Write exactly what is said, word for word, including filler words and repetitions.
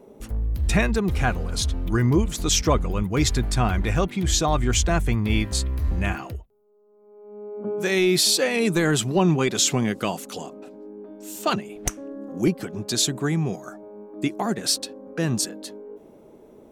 Tandem Catalyst removes the struggle and wasted time to help you solve your staffing needs now. They say there's one way to swing a golf club. Funny, we couldn't disagree more. The artist bends it.